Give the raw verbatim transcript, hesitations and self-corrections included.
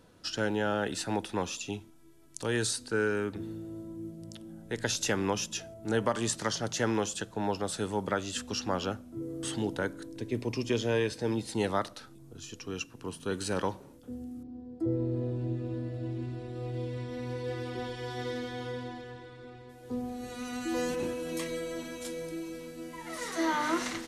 opuszczenia i samotności. To jest y, jakaś ciemność, najbardziej straszna ciemność, jaką można sobie wyobrazić w koszmarze. Smutek, takie poczucie, że jestem nic nie wart, że się czujesz po prostu jak zero.